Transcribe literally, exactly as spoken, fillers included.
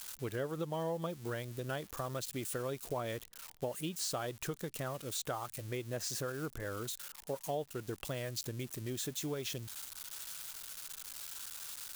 Whatever the morrow might bring, the night promised to be fairly quiet, while each side took account of stock and made necessary repairs, or altered their plans to meet the new situation.